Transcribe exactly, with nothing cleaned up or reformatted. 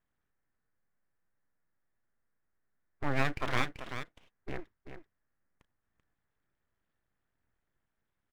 Correcto, correcto, correcto. Bien, bien.